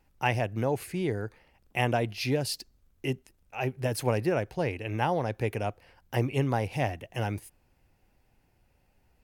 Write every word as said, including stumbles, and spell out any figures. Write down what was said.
I had no fear, and I just, it. I that's what I did. I played. And now when I pick it up, I'm in my head, and I'm